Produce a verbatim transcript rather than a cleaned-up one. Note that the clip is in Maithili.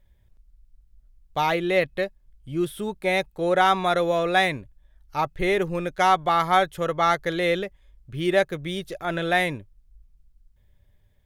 पाइलेट यीशुकेँ कोड़ा मरवौलनि आ फेर हुनका बाहर छोड़बाक लेल भीड़क बीच अनलनि।